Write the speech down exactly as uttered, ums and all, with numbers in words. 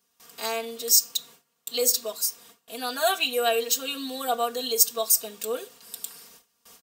and just list box. In another video I will show you more about the list box control.